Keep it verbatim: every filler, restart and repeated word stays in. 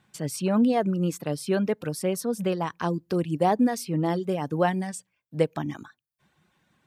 y administración de procesos de la Autoridad Nacional de Aduanas de Panamá.